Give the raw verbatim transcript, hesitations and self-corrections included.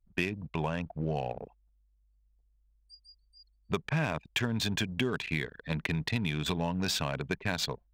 big blank wall. The path turns into dirt here and continues along the side of the castle.